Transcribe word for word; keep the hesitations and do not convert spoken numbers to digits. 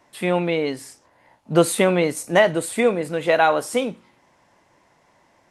filmes, dos filmes, né, dos filmes no geral assim,